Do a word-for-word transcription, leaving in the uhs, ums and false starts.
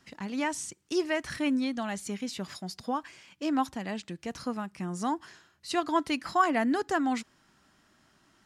alias Yvette Régnier dans la série sur France trois, est morte à l'âge de quatre-vingt-quinze ans. Sur grand écran, elle a notamment joué